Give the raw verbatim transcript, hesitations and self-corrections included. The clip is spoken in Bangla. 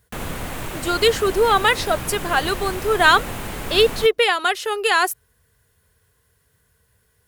যদি শুধু আমার সবচেয়ে ভালো বন্ধু রাম এই ট্রিপে আমার সঙ্গে আস